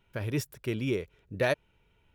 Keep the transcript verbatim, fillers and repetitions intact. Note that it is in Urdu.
فہرست کے لیے ڈیش